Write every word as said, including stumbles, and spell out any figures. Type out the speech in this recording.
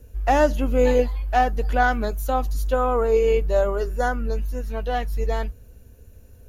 As revealed at the climax of the story, the resemblance is not accident.